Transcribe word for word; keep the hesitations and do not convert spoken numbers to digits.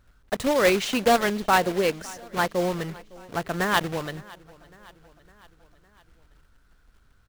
A Tory, she governed by the Whigs, like a woman, like a mad woman.